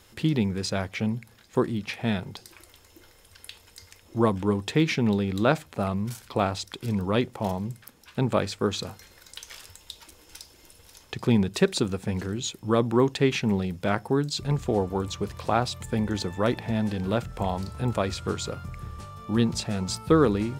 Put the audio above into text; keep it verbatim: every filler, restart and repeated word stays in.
repeating this action for each hand. Rub rotationally left thumb clasped in right palm and vice versa. To clean the tips of the fingers, rub rotationally backwards and forwards with clasped fingers of right hand in left palm and vice versa. Rinse hands thoroughly